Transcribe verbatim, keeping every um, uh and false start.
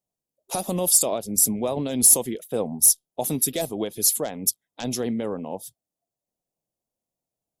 Papanov starred in some well-known Soviet films, often together with his friend Andrei Mironov.